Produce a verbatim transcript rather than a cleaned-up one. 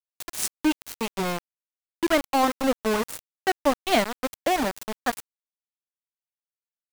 He went on in a voice that for him was almost impressive.